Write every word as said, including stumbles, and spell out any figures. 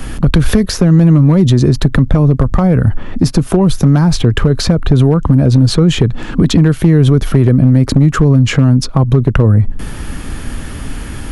But to fix their minimum wages is to compel the proprietor, is to force the master to accept his workman as an associate, which interferes with freedom and makes mutual insurance obligatory.